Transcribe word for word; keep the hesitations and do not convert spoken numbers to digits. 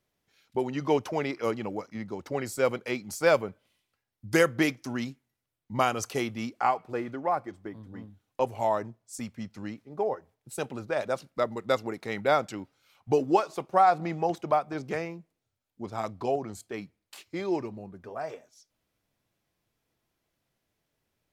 But when you go twenty, uh, you know what, you go twenty-seven, eight, and seven, their big three, minus K D, outplayed the Rockets' big mm-hmm. three of Harden, C P three, and Gordon. As simple as that. That's that's what it came down to. But what surprised me most about this game was how Golden State killed them on the glass.